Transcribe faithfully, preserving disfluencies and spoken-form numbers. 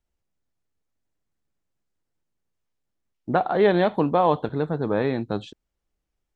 لا ايا يكن بقى، والتكلفه تبقى ايه؟ انت